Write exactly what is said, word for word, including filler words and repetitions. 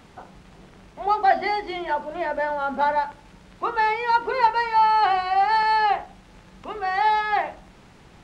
Mo ba jeji ya kuni ebe wan para. Kume ya kuni ebe ya. Kume